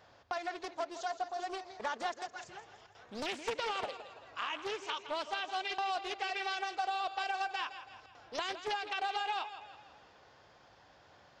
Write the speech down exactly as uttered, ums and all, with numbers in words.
पाइले कि प्रतिशत पहिले नि राज्य निश्चित भाव आज प्रशासनिक अधिकारी मानकर अपारगता लांचुआ कारबार